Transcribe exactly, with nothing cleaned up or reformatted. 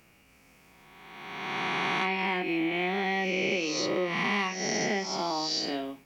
Also